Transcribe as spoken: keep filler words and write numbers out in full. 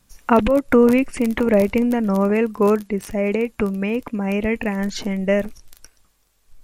About two weeks into writing the novel, Gore decided to make Myra transgender.